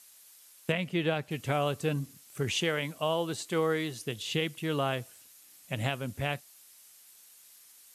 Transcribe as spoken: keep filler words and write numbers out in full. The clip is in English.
Thank you, Doctor Tarleton, for sharing all the stories that shaped your life and have impacted